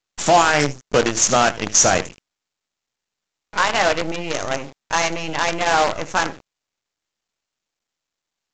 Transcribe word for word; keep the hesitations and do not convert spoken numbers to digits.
fine, but it's not exciting. I know it immediately. I mean, I know if I'm